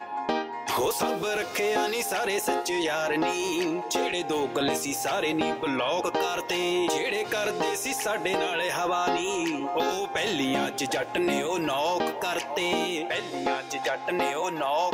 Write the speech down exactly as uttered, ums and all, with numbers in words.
हो सब रखिया नी सारे सच्चे यार नी, जेड़े दो गल सी सारे नी ब्लॉक करते, जेड़े करदे सी साडे नाल हवा नी ओ पहलियां च जट ने ओ नॉक करते, पहलियां च जट ने ओ नॉक